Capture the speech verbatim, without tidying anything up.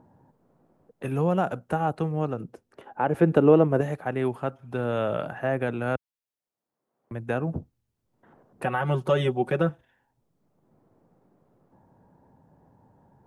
اللي هو لا بتاع توم هولاند. عارف انت اللي هو لما ضحك عليه وخد آه، حاجة اللي هي مداله، كان عامل طيب وكده.